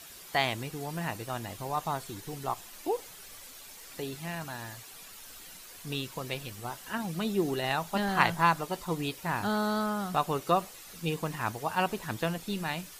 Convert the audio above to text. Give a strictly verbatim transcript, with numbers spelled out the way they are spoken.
แต่ไม่รู้ว่ามันหายไปตอนไหนเพราะว่าพอสี่ทุ่มล็อกปุ๊บตีห้ามามีคนไปเห็นว่าอ้าวไม่อยู่แล้วก็ถ่ายภาพแล้วก็ทวีตค่ะบางคนก็มีคนถามบอกว่าเราไปถามเจ้าหน้าที่ไหม